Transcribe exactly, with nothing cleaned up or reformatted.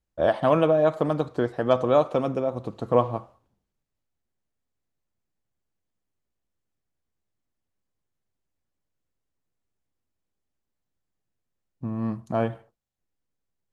احنا قلنا بقى ايه اكتر ماده كنت بتحبها، طب ايه اكتر ماده بقى كنت بتكرهها؟ امم ايوه.